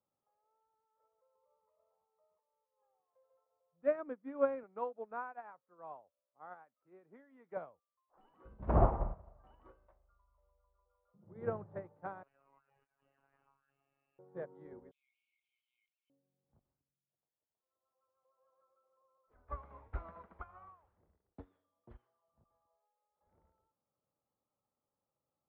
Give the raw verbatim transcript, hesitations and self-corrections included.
Damn if you ain't a noble knight after all. All right, kid, here you go. We don't take kind except you.